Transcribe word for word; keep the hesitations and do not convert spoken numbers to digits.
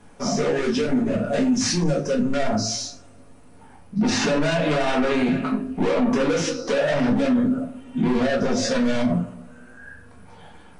عز وجل ألسنة الناس بالثناء عليك وأنت لست أهلا لهذا الثناء.